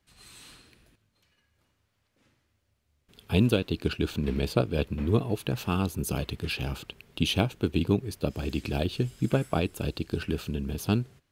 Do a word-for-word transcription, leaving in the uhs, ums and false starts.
Einseitig geschliffene Messer werden nur auf der Fasenseite geschärft. Die Schärfbewegung ist dabei die gleiche wie bei beidseitig geschliffenen Messern,